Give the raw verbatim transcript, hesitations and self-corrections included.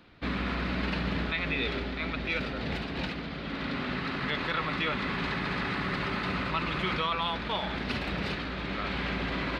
Neng ndi iki? Neng Madiun. Geger Madiun. Menuju Dolopo.